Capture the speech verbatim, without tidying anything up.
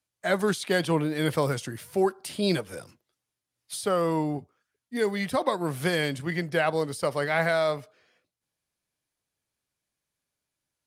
ever scheduled in N F L history, fourteen of them. So, you know, when you talk about revenge, we can dabble into stuff like I have